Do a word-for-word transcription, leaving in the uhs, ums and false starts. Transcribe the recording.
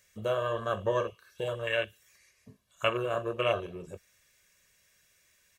Da una borg, jak aby, aby brali ludzie.